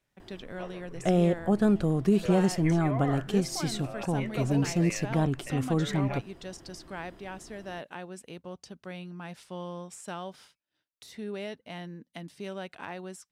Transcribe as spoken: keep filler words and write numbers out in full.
Ε, όταν το δύο χιλιάδες εννέα ο Μπαλακές Σισοκό και ο Βινσέντ Σεγκάλ κυκλοφόρησαν το to it and and feel like I was